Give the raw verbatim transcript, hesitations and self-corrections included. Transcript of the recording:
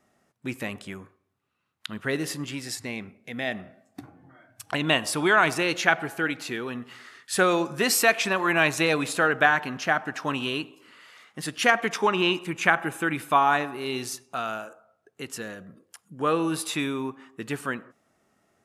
We thank you. We pray this in Jesus' name. Amen. Amen. So we're in Isaiah chapter thirty-two. And so this section that we're in Isaiah, we started back in chapter twenty-eight. And so chapter twenty-eight through chapter thirty-five is, uh, it's a woes to the different